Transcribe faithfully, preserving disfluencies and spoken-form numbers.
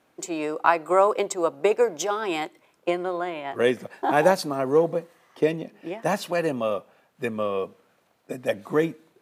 to you, I grow into a bigger giant in the land. Praise God. Now, that's Nairobi, Kenya. Yeah. That's where them, uh, them, uh, that, that great